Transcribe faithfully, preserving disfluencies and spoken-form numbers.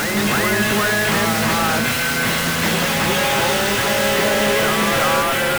When it's hot,